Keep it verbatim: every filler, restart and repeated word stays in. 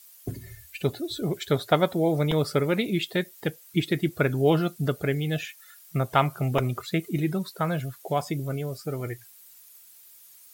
Ще, ще оставят Low Vanilla сервери и ще, те, и ще ти предложат да преминеш натам към Burning Crusade или да останеш в Classic Vanilla серверите.